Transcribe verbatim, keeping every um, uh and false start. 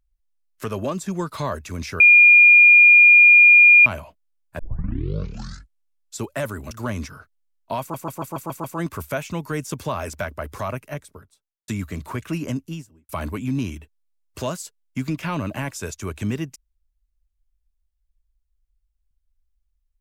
For the ones who work hard to ensure so everyone's Grainger, offer, offering professional-grade supplies backed by product experts so you can quickly and easily find what you need. Plus, you can count on access to a committed